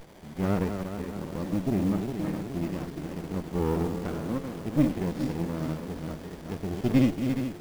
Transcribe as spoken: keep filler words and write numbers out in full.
studiare quando prima troppo e quindi questo diritti